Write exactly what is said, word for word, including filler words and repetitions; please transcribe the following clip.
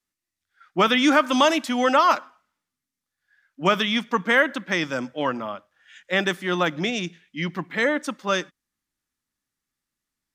whether you have the money to or not, whether you've prepared to pay them or not. And if you're like me, you prepare to play,